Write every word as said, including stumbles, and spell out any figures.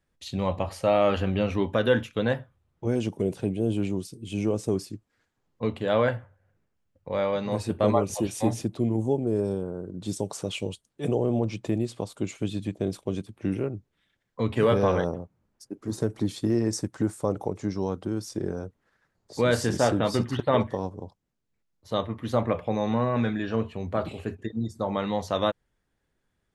Sinon, à part ça, j'aime bien jouer au paddle, tu connais? Ouais, je connais très bien, je joue, je joue à ça aussi. Ok, ah ouais? Ouais, ouais, non, Ouais, c'est c'est pas pas mal, mal. C'est, c'est, franchement. c'est tout nouveau, mais euh, disons que ça change énormément du tennis parce que je faisais du tennis quand j'étais plus jeune. Ok, Et ouais, pareil. euh, c'est plus simplifié, c'est plus fun quand tu joues à deux, c'est euh, c'est Ouais, c'est c'est- ça, c'est c'est un peu c'est plus très bien simple. par rapport. C'est un peu plus simple à prendre en main. Même les gens qui n'ont pas trop fait de tennis, normalement, ça va.